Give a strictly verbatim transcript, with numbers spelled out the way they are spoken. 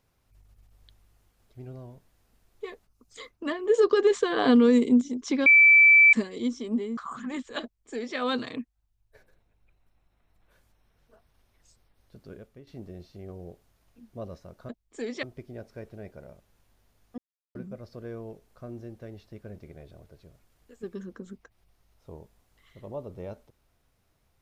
君の名は？いや、なんでそこでさ、あの、ち違うさ、維新で、ここでさ、通じ合わないの？ちょっとやっぱ維新伝心をまださ、完通じ合璧に扱えてないから、これからそれを完全体にしていかないといけないじゃん、俺たちは。そっかそっかそっか。そう。やっぱまだ出会って